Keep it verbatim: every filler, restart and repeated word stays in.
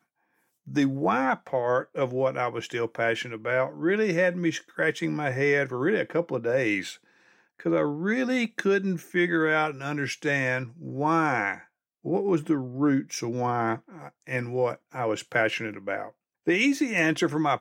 The why part of what I was still passionate about really had me scratching my head for really a couple of days, because I really couldn't figure out and understand why. What was the roots of why and what I was passionate about? The easy answer for my